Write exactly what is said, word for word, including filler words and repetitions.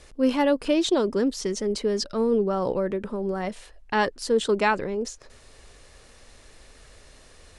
We had occasional glimpses into his own well-ordered home life at social gatherings.